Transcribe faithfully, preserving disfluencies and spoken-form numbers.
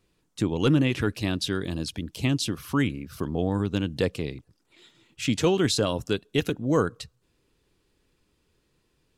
to eliminate her cancer and has been cancer-free for more than a decade. She told herself that if it worked,